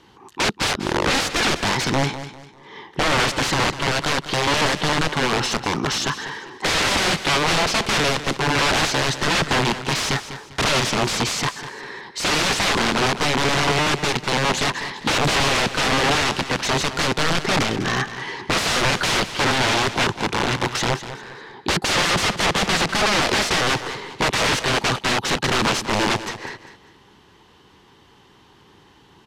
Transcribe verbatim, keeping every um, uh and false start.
Mutta mistä me pääsemme? Luonnosta saattavat kaikkien ajat olevat huonossa kunnossa. Kaikkien meidän sateliitti puhuu asioista Napolikissa, Presenssissä. Sillä seuraavana päivänä hänen opirtelunsa ja osa-aikainen lääkityksensa kantavat hedelmää. Ne saavat kaikki maailman kurkkutuletuksen. Ja kun hän sitten totesi kavalla isällä, jota uskonkohtaukset ravistelivat.